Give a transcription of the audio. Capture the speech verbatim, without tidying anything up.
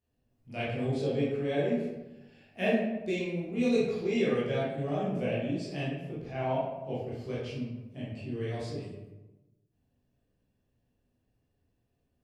They can also be creative and being really clear about your own values and the power of reflection and curiosity.